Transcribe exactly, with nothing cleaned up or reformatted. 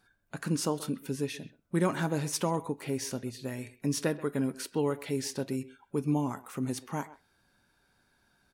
a consultant physician. We don't have a historical case study today. Instead, we're going to explore a case study with Mark from his practice.